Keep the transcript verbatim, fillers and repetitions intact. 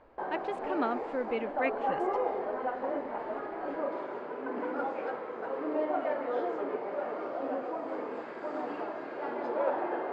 I've just come up for a bit of breakfast.